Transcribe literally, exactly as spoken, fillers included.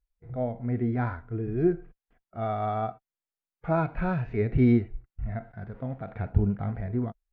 ก็ไม่ได้ยากหรือพลาดท่าเสียทีนะครับอาจจะต้องตัดขาดทุนตามแผนที่วาง